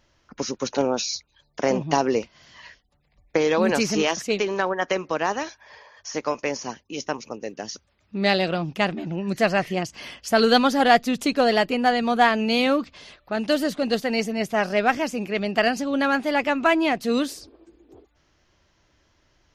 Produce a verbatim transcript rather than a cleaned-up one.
por supuesto no es rentable. Uh-huh. Pero bueno, Muchísimo, si has sí. tenido una buena temporada, se compensa y estamos contentas. Me alegro, Carmen, muchas gracias. Saludamos ahora a Chus Chico de la tienda de moda Neuk. ¿Cuántos descuentos tenéis en estas rebajas? ¿Se incrementarán según avance la campaña, Chus?